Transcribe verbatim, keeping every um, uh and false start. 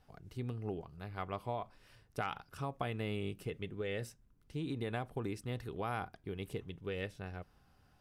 ที่เมืองหลวงนะครับแล้วก็จะเข้าไปในเขตมิดเวสต์ที่อินเดียนาโพลิสเนี่ยถือว่าอยู่ในเขตมิดเวสต์นะครับ